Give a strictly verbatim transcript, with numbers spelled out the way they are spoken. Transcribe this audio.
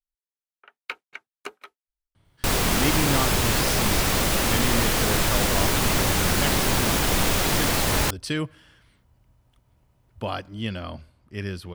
Maybe not this season. Maybe they could have held off until next season. Six for the two. But, you know, it is what